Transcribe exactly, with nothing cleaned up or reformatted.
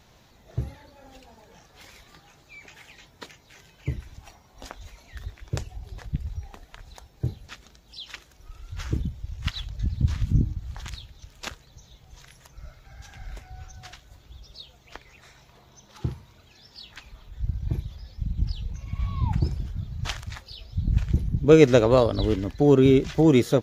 बघितलं का बाबा ना पूरी पुरी